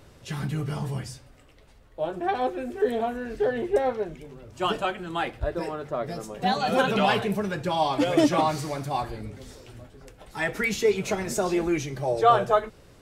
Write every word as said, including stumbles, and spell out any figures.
John, do a Bell voice. one thousand three hundred thirty-seven. John, talking to the mic. I don't want to talk to the mic. Put the, the mic in front of the dog when John's the one talking. I appreciate you trying to sell the illusion, Cole. John, talking.